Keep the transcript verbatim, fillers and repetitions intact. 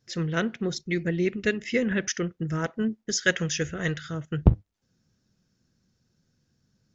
Zum Land mussten die Überlebenden viereinhalb Stunden warten, bis Rettungsschiffe eintrafen.